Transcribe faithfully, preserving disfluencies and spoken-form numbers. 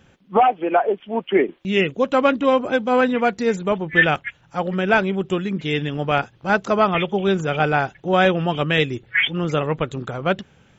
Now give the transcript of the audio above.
bavela esibuthweni. Ye, kodwa abantu abanye bathi eZimbabwe phela akumelanga ibutho lingene ngoba bacabanga lokho kwenzakala owayengumongameli uMnumzana Robert Mugabe.